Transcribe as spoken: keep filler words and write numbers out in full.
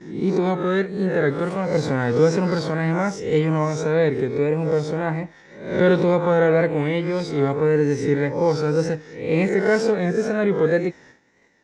y tú vas a poder interactuar con los personajes. Tú vas a ser un personaje más, ellos no van a saber que tú eres un personaje, pero tú vas a poder hablar con ellos y vas a poder decirles cosas. Entonces, en este caso, en este escenario hipotético,